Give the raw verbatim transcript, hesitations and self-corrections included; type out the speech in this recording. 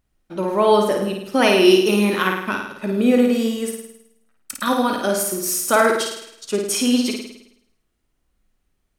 the roles that we play in our co- communities. I want us to search strategic